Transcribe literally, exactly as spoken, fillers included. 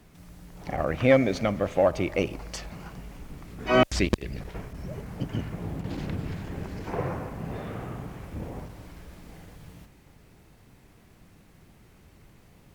Our hymn is number forty-eight. Seated.